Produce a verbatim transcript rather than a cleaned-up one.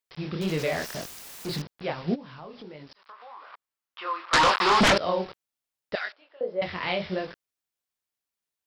hybride werken. Dus ja, hoe houd je mensen verbonden? Joey Perloff noemt dat ook. De artikelen zeggen eigenlijk,